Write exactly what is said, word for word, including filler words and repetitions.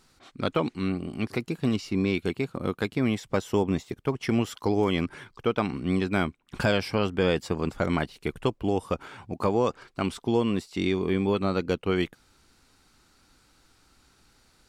о том, из каких они семей, каких, какие у них способности, кто к чему склонен, кто там, не знаю, хорошо разбирается в информатике, кто плохо, у кого там склонности, и его надо готовить